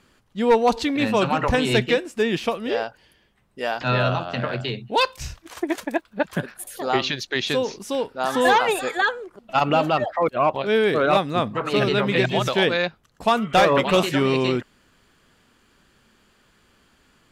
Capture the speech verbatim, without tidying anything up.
You were watching me and for a good ten seconds, then you shot me? Yeah. Yeah. Uh, yeah. Can drop again. What? Patience, patience. So, so, Lam, so... Lam, Lam, Lam, throw it up. Wait, wait, Lam, Lam. So let me get this straight. Quan died because you